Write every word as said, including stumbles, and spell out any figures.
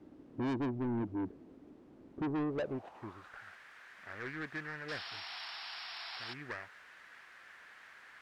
Who let me choose this car? I owe you a dinner and a lesson. There you are.